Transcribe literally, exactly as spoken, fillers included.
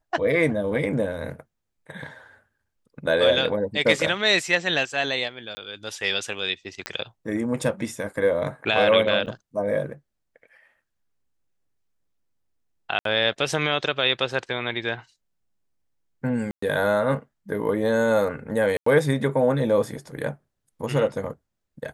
Buena, buena. Dale, O dale, lo- bueno, te es que si no toca. me decías en la sala ya me lo, no sé, va a ser muy difícil, creo. Te di muchas pistas, creo. ¿Ah? Bueno, Claro, bueno, claro. bueno. Dale, dale. A ver, pásame otra para yo pasarte una ahorita. Mm, ya, te voy a... Ya, bien. Voy a seguir yo con una y luego si esto, ¿ya? Vos ahora Ujú. tengo. Ya.